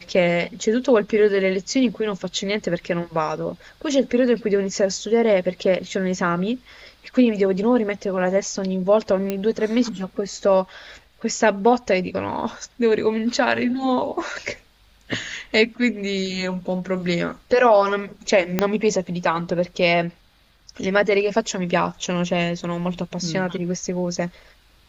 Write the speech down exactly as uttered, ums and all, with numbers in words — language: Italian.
Perché c'è tutto quel periodo delle lezioni in cui non faccio niente perché non vado. Poi c'è il periodo in cui devo iniziare a studiare perché ci sono gli esami e quindi mi devo di nuovo rimettere con la testa ogni volta, ogni due o tre mesi c'ho questo, questa botta e dico no, devo ricominciare di nuovo. E quindi è un po' un problema. Però non, cioè, non mi pesa più di tanto perché le materie che faccio mi piacciono, cioè sono molto Mm. appassionata di queste cose.